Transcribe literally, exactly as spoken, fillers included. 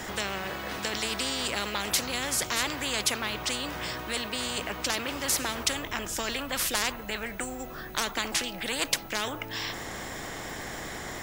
The, the lady uh, mountaineers and the H M I team will be uh, climbing this mountain and furling the flag. They will do our country great proud.